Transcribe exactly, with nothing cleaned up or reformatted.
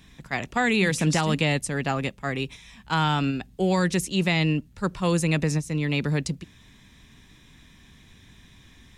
Democratic Party or some delegates or a delegate party, um, or just even proposing a business in your neighborhood to be